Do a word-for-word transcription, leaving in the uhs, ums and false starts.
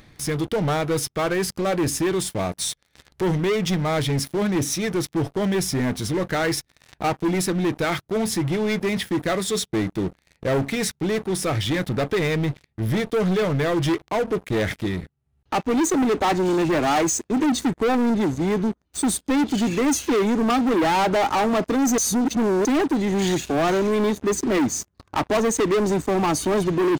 sendo tomadas para esclarecer os fatos. Por meio de imagens fornecidas por comerciantes locais, a Polícia Militar conseguiu identificar o suspeito. É o que explica o sargento da P M, Vitor Leonel de Albuquerque. A Polícia Militar de Minas Gerais identificou um indivíduo suspeito de desferir uma agulhada a uma transeunte no centro de Juiz de Fora no início desse mês. Após recebermos informações do boletim